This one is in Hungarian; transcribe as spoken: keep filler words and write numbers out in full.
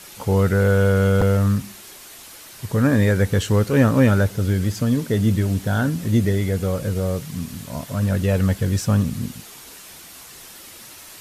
akkor, akkor nagyon érdekes volt, olyan, olyan lett az ő viszonyuk egy idő után, egy ideig ez a, ez a, a anya-gyermeke viszony